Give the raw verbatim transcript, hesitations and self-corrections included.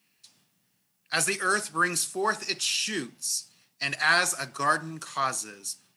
As the earth brings forth its shoots, and as a garden causes